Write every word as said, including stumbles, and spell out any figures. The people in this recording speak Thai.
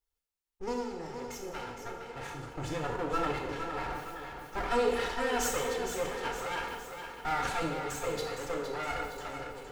นี่นะที่เราที่เราพูดว่าเราถ้าไอ้ห้าสเตจที่เซฟถามว่าใครอยู่ในสเตจไหนก็จะรู้ว่า